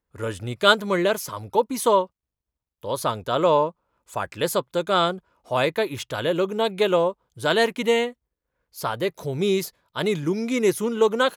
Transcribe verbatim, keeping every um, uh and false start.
रजनीकांत म्हणल्यार सामको पिसो. तो सांगतालो, फाटल्या सप्तकांत हो एका इश्टाल्या लग्नाक गेलो जाल्यार कितें? सादे खोमीस आनी लुंगी न्हेसून लग्नाक